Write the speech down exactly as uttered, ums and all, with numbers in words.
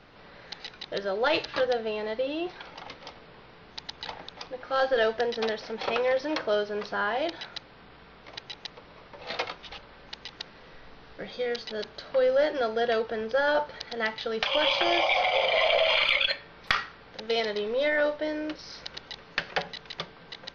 There's a light for the vanity. The closet opens and there's some hangers and clothes inside. Or here's the toilet, and the lid opens up and actually flushes. The vanity mirror opens.